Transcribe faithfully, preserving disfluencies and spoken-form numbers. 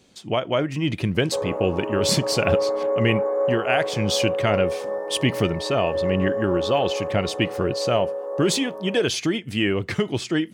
Why, why would you need to convince people that you're a success? I mean, your actions should kind of speak for themselves. I mean, your, your results should kind of speak for itself. Bruce, you, you did a street view, a Google Street